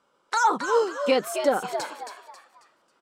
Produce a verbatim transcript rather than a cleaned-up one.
Oh! Get stuffed.